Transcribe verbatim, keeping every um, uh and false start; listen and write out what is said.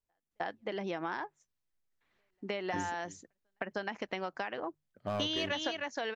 de las llamadas de Sí. las personas que tengo a cargo Ah, ok. y, resol- y resolver